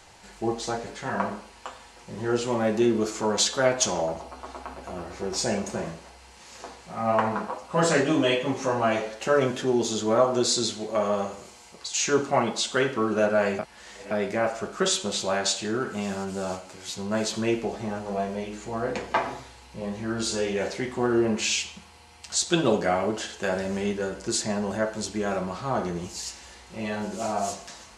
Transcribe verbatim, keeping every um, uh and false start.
works like a charm. And here's one I did with for a scratch-all uh, for the same thing. Um, of course, I do make them for my turning tools as well. This is a SurePoint scraper that I I got for Christmas last year, and uh, there's a nice maple handle I made for it. And here's a, a three-quarter inch spindle gouge that I made. Uh, this handle happens to be out of mahogany, and uh,